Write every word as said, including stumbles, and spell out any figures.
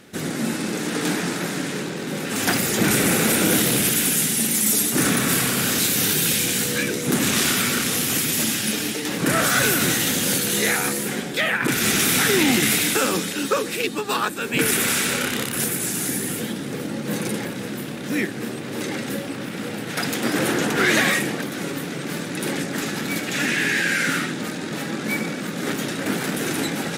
Oh, keep him off of me! Clear.